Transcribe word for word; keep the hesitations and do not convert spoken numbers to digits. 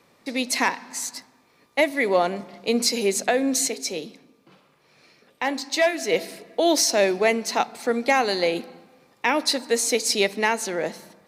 to be taxed, everyone into his own city. And Joseph also went up from Galilee, out of the city of Nazareth,